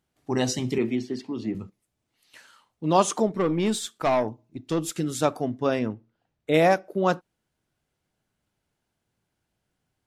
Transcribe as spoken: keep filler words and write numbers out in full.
por essa entrevista exclusiva. O nosso compromisso, Cal, e todos que nos acompanham, é com a